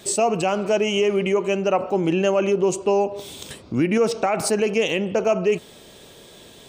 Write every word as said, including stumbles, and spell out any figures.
सब जानकारी ये वीडियो के अंदर आपको मिलने वाली है दोस्तों। वीडियो स्टार्ट से लेके एंड तक आप देख